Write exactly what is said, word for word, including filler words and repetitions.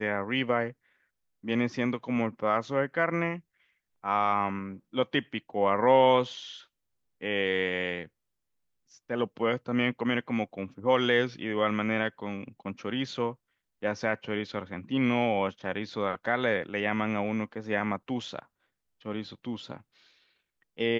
sea ribeye, viene siendo como el pedazo de carne, am, lo típico, arroz, eh, te lo puedes también comer como con frijoles y de igual manera con, con chorizo, ya sea chorizo argentino o chorizo de acá, le, le llaman a uno que se llama tusa, chorizo tusa. Eh,